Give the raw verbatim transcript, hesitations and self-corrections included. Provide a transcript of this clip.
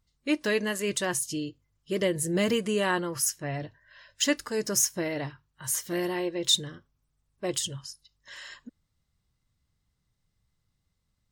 Je to jedna z jej častí, jeden z meridiánov sfér. Všetko je to sféra a sféra je večná. Večnosť.